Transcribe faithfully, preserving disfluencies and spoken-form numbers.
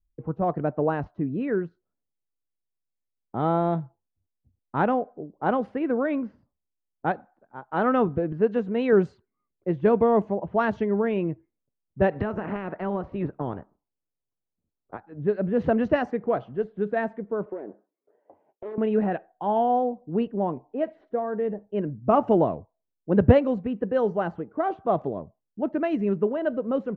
if we're talking about the last two years, uh, I don't I don't see the rings. I I, I don't know. Is it just me, or is, is Joe Burrow fl- flashing a ring that doesn't have L S U's on it? I, I'm just I'm just asking a question. Just just asking for a friend. And when you had all week long, it started in Buffalo when the Bengals beat the Bills last week. Crushed Buffalo. Looked amazing. It was the win of the most